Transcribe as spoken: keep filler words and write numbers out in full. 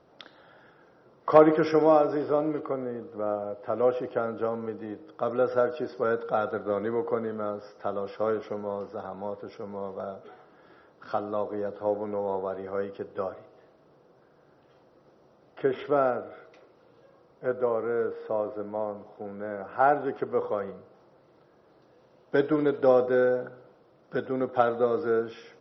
کاری که شما عزیزان میکنید و تلاشی که انجام میدید، قبل از هر چیز باید قدردانی بکنیم از تلاش‌های شما، زحمات شما و خلاقیت‌ها و نوآوری‌هایی که دارید. کشور، اداره، سازمان، خونه، هر جا که بخوایم بدون داده، بدون پردازش،